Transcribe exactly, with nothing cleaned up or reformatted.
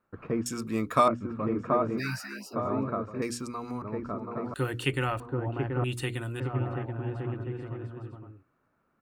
Cases being caught, being caught, cases no more. Go ahead, kick it off. Go ahead, kick it off. You taking on this one?